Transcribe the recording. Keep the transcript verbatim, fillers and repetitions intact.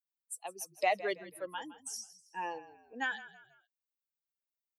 I was bedridden for months. Um, not